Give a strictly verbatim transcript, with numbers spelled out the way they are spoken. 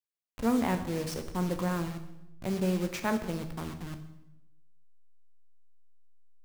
thrown Avarice upon the ground, and they were trampling upon them.